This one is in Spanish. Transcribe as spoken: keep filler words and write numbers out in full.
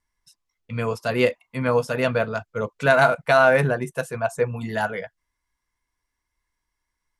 y me gustaría, y me gustaría verlas, pero clara, cada vez la lista se me hace muy larga.